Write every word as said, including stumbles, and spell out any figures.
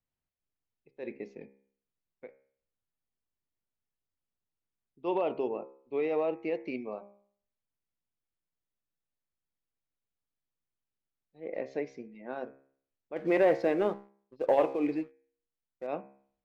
इस तरीके से। दो बार, दो बार, दो या बार या तीन बार। भाई ऐसा ही सीन है यार। बट मेरा ऐसा है ना, जैसे और कॉलेजेस। क्या?